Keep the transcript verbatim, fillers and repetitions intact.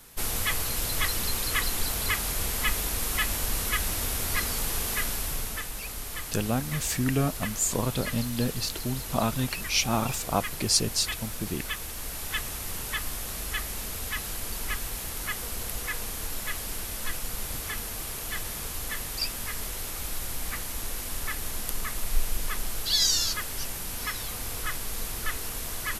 Der lange Fühler am Vorderende ist unpaarig, scharf abgesetzt und bewegt.